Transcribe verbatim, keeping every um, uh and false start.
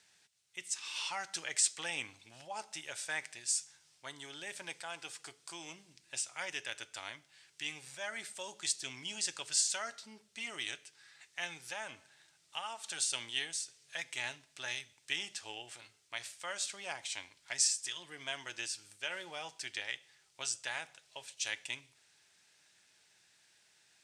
It's hard to explain what the effect is when you live in a kind of cocoon, as I did at the time, being very focused to music of a certain period, and then, after some years, again play Beethoven. My first reaction, I still remember this very well today, was that of checking